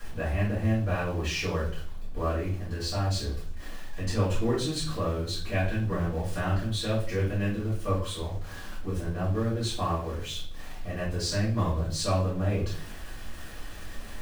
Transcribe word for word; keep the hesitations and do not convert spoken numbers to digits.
The hand-to-hand battle was short, bloody, and decisive, until towards its close, Captain Bramble found himself driven into the forecastle with a number of his followers, and at the same moment saw the mate